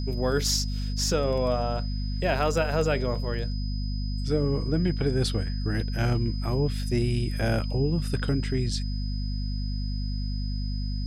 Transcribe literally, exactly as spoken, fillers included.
worse. So uh, yeah, how's that? How's that going for you? So let me put it this way, right? Um, of the uh, all of the countries